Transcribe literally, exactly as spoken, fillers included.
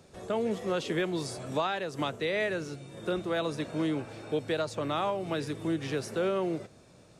Então, nós tivemos várias matérias, tanto elas de cunho operacional, mas de cunho de gestão.